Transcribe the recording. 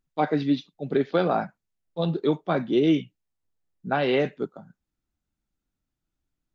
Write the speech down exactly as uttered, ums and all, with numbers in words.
placa de vídeo que eu comprei foi lá. Quando eu paguei, na época,